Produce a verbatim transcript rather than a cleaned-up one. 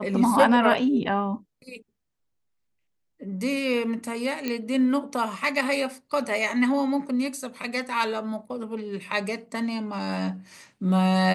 طب ما هو انا الصغرى رأيي اه. دي دي متهيألي دي النقطة، حاجة هيفقدها. يعني هو ممكن يكسب حاجات على مقابل حاجات تانية ما ما